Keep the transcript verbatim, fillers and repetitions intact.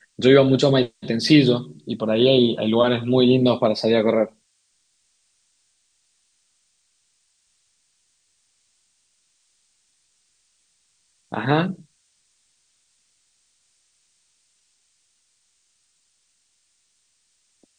Yo iba mucho a Maitencillo y por ahí hay, hay lugares muy lindos para salir a correr. Ajá.